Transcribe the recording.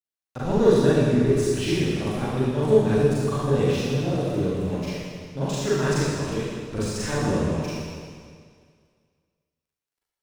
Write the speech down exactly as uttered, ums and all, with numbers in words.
Apollo is letting you get some shooting off how we novel methods of combination in another field of launch. Not a dramatic project, but a tableau launch.